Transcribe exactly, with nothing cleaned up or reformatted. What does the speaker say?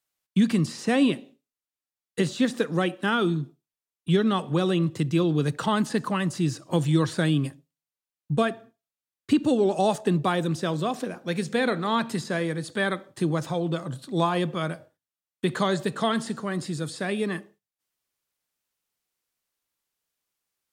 You can say it. It's just that right now, you're not willing to deal with the consequences of your saying it. But people will often buy themselves off of that. Like, it's better not to say it. It's better to withhold it or to lie about it, because the consequences of saying it